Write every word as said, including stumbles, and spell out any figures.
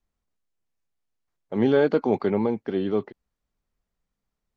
A mí la neta como que no me han creído que